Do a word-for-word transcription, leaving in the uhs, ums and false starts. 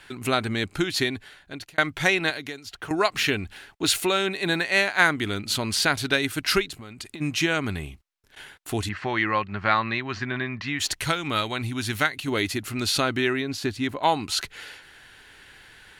Vladimir Putin and campaigner against corruption, was flown in an air ambulance on Saturday for treatment in Germany. forty-four-year-old Navalny was in an induced coma when he was evacuated from the Siberian city of Omsk.